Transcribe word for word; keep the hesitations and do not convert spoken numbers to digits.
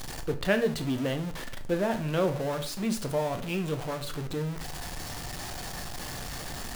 pretended to be lame, but that no horse, least of all an angel horse, would do.